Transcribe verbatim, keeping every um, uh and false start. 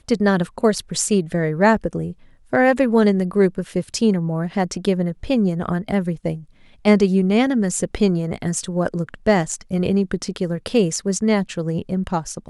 did not, of course, proceed very rapidly, for everyone in the group of fifteen or more had to give an opinion on everything, and a unanimous opinion as to what looked best in any particular case was naturally impossible.